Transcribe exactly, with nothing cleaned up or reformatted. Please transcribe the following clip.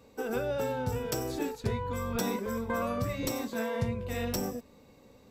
to take away the worries and care.